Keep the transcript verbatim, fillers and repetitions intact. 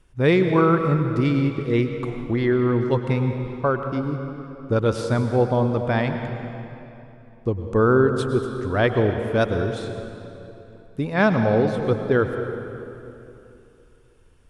They were indeed a queer-looking party that assembled on the bank. The birds with draggled feathers, the animals with their